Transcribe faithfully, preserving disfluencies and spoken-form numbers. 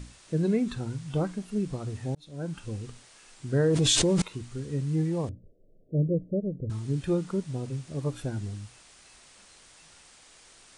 In the meantime, Doctor Fleabody has, I'm told, married a storekeeper in New York, and has settled down into a good mother of a family.